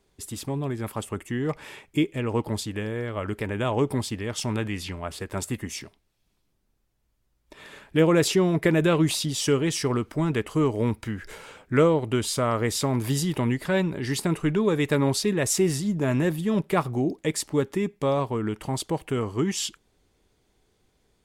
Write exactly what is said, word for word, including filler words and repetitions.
investissement dans les infrastructures et elle reconsidère, le Canada reconsidère son adhésion à cette institution. Les relations Canada-Russie seraient sur le point d'être rompues. Lors de sa récente visite en Ukraine, Justin Trudeau avait annoncé la saisie d'un avion cargo exploité par le transporteur russe